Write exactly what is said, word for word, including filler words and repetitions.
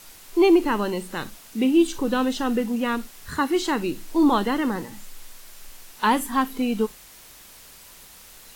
نمی توانستم به هیچ کدامشان بگویم خفه شوید، او مادر من است. از هفته دو